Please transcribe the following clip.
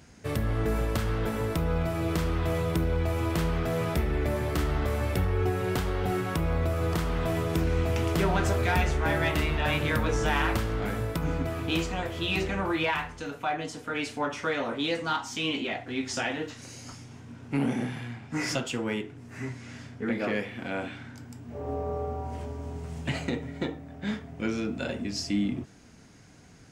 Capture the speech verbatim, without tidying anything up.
Yo, what's up guys? Ryan Rand eighty-nine here with Zach. Hi. He's gonna he is gonna react to the Five Nights at Freddy's four trailer. He has not seen it yet. Are you excited? Such a wait. Here we okay, go. Uh, what is it that you see?